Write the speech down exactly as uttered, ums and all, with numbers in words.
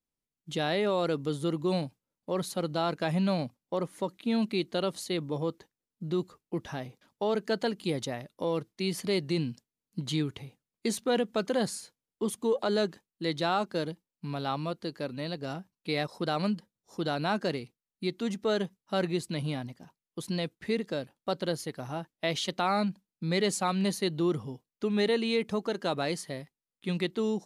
جائے اور بزرگوں اور سردار کاہنوں اور فقیوں کی طرف سے بہت دکھ اٹھائے اور قتل کیا جائے اور تیسرے دن جی اٹھے۔ اس پر پطرس اس کو الگ لے جا کر ملامت کرنے لگا کہ اے خداوند، خدا نہ کرے یہ تجھ پر ہرگز نہیں آنے کا۔ اس نے پھر کر پطرس سے کہا، اے شیطان، میرے سامنے سے دور ہو، تو میرے لیے ٹھوکر کا باعث ہے، کیونکہ تو